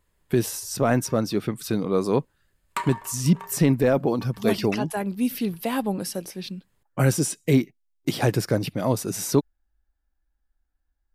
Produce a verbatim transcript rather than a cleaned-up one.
bis zweiundzwanzig Uhr fünfzehn oder so mit siebzehn Werbeunterbrechungen. Ich wollte gerade sagen, wie viel Werbung ist dazwischen? Und es ist, ey, ich halte das gar nicht mehr aus. Es ist so